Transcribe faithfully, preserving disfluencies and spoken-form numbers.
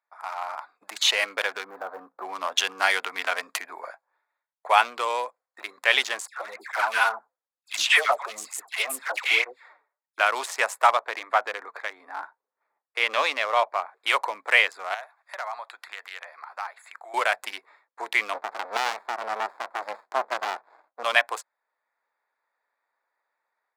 a dicembre duemilaventuno, gennaio duemilaventidue, quando l'intelligence americana diceva con insistenza che la Russia stava per invadere l'Ucraina, e noi in Europa, io compreso, eh, eravamo tutti lì a dire: ma dai, figurati, Putin non potrà mai fare una mossa così stupida, non è possibile.